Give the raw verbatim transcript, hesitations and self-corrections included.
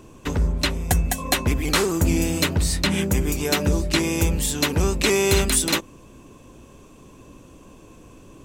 Baby, no games. Baby girl, no games. So no games. So